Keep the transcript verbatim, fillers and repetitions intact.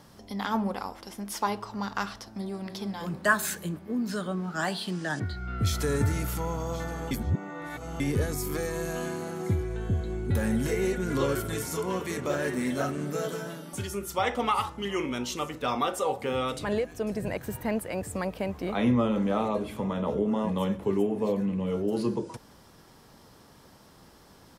in Armut auf. Das sind zwei Komma acht Millionen Kinder. Und das in unserem reichen Land. Ich stell dir vor, wie es wäre. Dein Leben läuft nicht so wie bei den anderen. Zu diesen zwei Komma acht Millionen Menschen habe ich damals auch gehört. Man lebt so mit diesen Existenzängsten, man kennt die. Einmal im Jahr habe ich von meiner Oma einen neuen Pullover und eine neue Hose bekommen.